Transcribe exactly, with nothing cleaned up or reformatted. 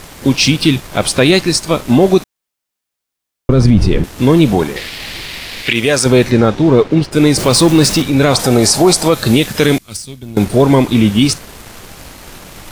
Учитель, обстоятельства могут развитие, но не более. Привязывает ли натура умственные способности и нравственные свойства к некоторым особенным формам или действиям?